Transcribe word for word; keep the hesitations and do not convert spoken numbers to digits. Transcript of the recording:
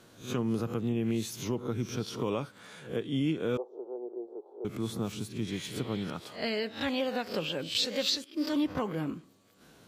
zapewnienie miejsc w żłobkach i przedszkolach i plus na wszystkie dzieci. Co pani na to? Panie redaktorze, przede wszystkim to nie program.